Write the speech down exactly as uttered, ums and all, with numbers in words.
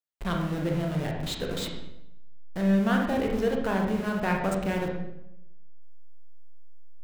Tam Benyama gelmişti başı. من در ابتدای قبلی هم درخواست کرده